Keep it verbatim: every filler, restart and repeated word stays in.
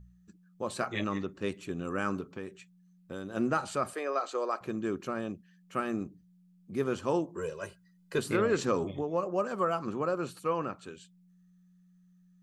what's happening yeah. on the pitch and around the pitch. And and that's, I feel that's all I can do. Try and try and give us hope, really, because there yeah. is hope. Yeah. Well, whatever happens, whatever's thrown at us,